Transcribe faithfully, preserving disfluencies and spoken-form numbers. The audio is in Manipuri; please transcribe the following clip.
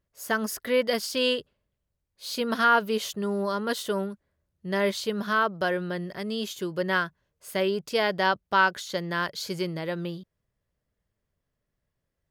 ꯁꯪꯁꯀ꯭ꯔꯤꯠ ꯑꯁꯤ ꯁꯤꯝꯍꯥꯕꯤꯁꯅꯨ ꯑꯃꯁꯨꯡ ꯅꯔꯁꯤꯝꯍꯕꯔꯃꯟ ꯑꯅꯤꯁꯨꯕꯅ ꯁꯥꯍꯤꯇ꯭ꯌꯗ ꯄꯥꯛ ꯁꯟꯅ ꯁꯤꯖꯤꯟꯅꯔꯝꯃꯤ꯫